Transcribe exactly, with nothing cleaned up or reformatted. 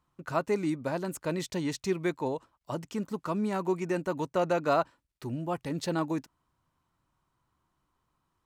ಖಾತೆಲಿ ಬ್ಯಾಲೆನ್ಸ್ ಕನಿಷ್ಠ ಎಷ್ಟಿರ್ಬೇಕೋ ಅದ್ಕಿಂತ್ಲೂ ಕಮ್ಮಿ ಆಗೋಗಿದೆ ಅಂತ ಗೊತ್ತಾದಾಗ ತುಂಬಾ ಟೆನ್ಷನ್ ಆಗೋಯ್ತು.